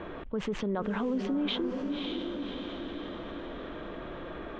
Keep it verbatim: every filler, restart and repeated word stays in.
Was this another hallucination?